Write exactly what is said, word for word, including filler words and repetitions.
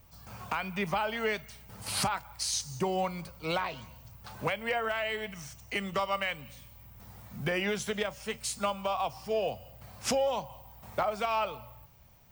and devaluate facts don't lie. When we arrived in government, there used to be a fixed number of four. Four, that was all.